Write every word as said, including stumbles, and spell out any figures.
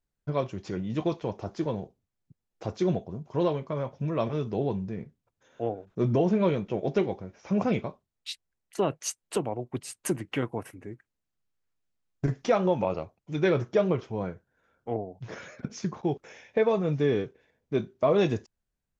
해가지고 제가 이것저것 다 찍어 넣, 다 찍어 먹거든. 그러다 보니까 그냥 국물 라면에 넣어봤는데 어. 너 생각엔 좀 어떨 것 같아? 아, 상상이가? 진짜, 진짜 맛없고 진짜 느끼할 것 같은데. 느끼한 건 맞아. 근데 내가 느끼한 걸 좋아해. 어. 그래가지고 해봤는데 근데 라면에 이제